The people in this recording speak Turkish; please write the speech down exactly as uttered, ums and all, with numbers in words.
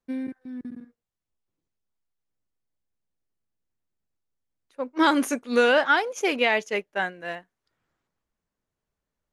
Hımm. Çok mantıklı. Aynı şey gerçekten de.